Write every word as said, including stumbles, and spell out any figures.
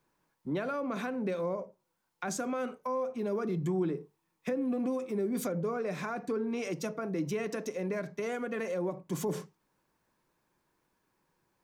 nyalawma hande o asaman o ina waɗi duule, hendu ndu ina wifa doole haa tolni e capanɗe jeetati e nder temedere e waktu fof.